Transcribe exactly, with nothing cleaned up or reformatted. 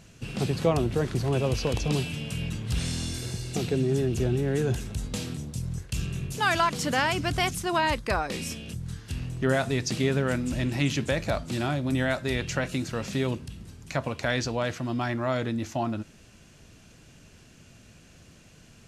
Like he's gone on the drink, he's on that other side somewhere. Not giving me anything down here either. No luck today, but that's the way it goes. You're out there together and, and he's your backup, you know. When you're out there tracking through a field a couple of k's away from a main road and you find an